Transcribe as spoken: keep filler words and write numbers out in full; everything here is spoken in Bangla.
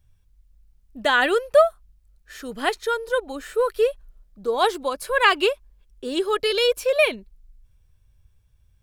দারুণ তো! সুভাষচন্দ্র বসুও কি দশ বছর আগে এই হোটেলেই ছিলেন?